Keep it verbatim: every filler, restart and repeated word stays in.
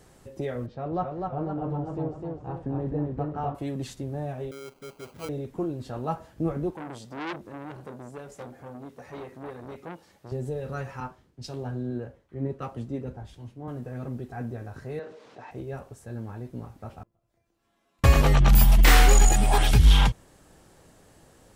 تاعو ان شاء الله في الميدان الثقافي والاجتماعي كل ان شاء الله نوعدكم بجديد. نهضر بزاف سامحوني. تحيه كبيره لكم. الجزائر رايحه ان شاء الله لنطاق جديده تاع الشونجمون. ندعي ربي تعدي على خير. تحيه والسلام عليكم ورحمه الله.